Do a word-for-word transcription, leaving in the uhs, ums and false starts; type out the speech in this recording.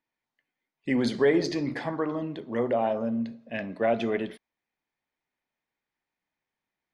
He was raised in Cumberland, Rhode Island, and graduated